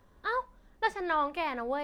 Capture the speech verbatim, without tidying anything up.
เอ้าแล้วฉันน้องแกนะเว้ย